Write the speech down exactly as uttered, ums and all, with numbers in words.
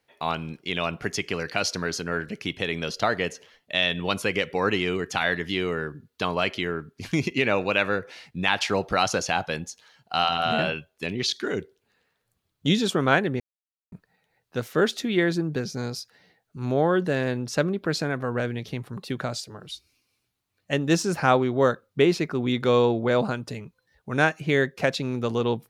on, you know, on particular customers in order to keep hitting those targets. And once they get bored of you or tired of you or don't like you or, you know, whatever natural process happens, uh, yeah. then you're screwed. You just reminded me, the first two years in business, more than seventy percent of our revenue came from two customers. And this is how we work. Basically, we go whale hunting. We're not here catching the little